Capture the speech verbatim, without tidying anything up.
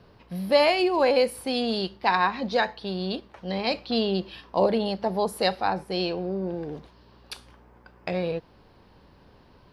Veio esse card aqui, né, que orienta você a fazer o... É,